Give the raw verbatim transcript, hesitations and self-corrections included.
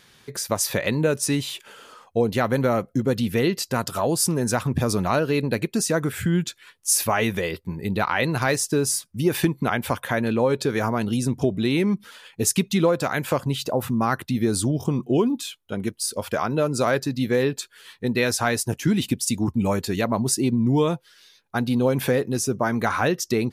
Was verändert sich? Und ja, wenn wir über die Welt da draußen in Sachen Personal reden, da gibt es ja gefühlt zwei Welten. In der einen heißt es, wir finden einfach keine Leute, wir haben ein Riesenproblem. Es gibt die Leute einfach nicht auf dem Markt, die wir suchen. Und dann gibt es auf der anderen Seite die Welt, in der es heißt, natürlich gibt es die guten Leute. Ja, man muss eben nur an die neuen Verhältnisse beim Gehalt denken.